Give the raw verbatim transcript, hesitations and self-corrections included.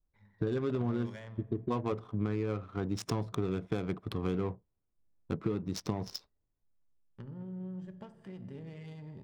J'allais vous demander Vraiment. c'était quoi votre meilleure euh, distance que vous avez fait avec votre vélo, la plus haute distance. Hmm, j'ai pas fait des,